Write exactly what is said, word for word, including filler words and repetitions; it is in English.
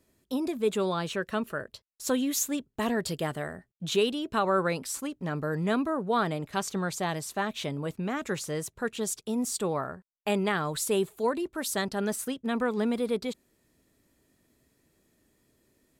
Individualize your comfort so you sleep better together. J D Power ranks Sleep Number number one in customer satisfaction with mattresses purchased in-store. And now save forty percent on the Sleep Number limited edition.